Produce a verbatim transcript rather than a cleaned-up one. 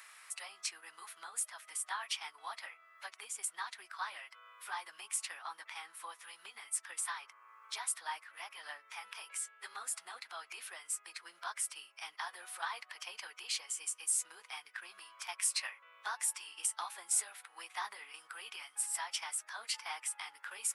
Strain to remove most of the starch and water, but this is not required. Fry the mixture on the pan for three minutes per side. Just like regular pancakes, the most notable difference between box tea and other fried potato dishes is its smooth and creamy texture. Box tea is often served with other ingredients such as poached eggs and crisp